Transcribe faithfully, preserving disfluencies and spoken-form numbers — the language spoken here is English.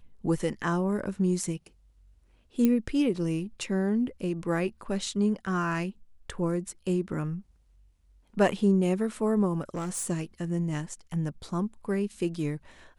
with an hour of music. He repeatedly turned a bright questioning eye towards Abram, but he never for a moment lost sight of the nest and the plump gray figure